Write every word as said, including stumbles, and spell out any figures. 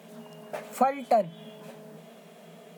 Phaltan.